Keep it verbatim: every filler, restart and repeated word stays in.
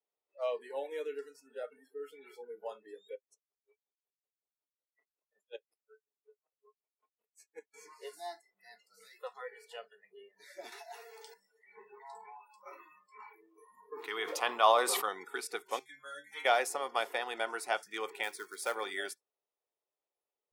Oh, the only other difference in the Japanese version, there's only one B M W. Isn't that the hardest jump in the game? Okay, we have ten dollars from Christoph Bunkenberg. Hey guys, some of my family members have to deal with cancer for several years.